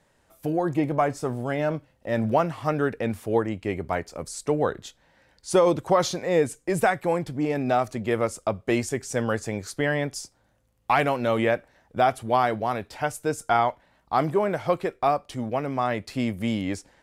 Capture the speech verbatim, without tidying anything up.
four gigabytes of RAM, and one hundred forty gigabytes of storage. So the question is, is that going to be enough to give us a basic sim racing experience? I don't know yet. That's why I want to test this out. I'm going to hook it up to one of my T Vs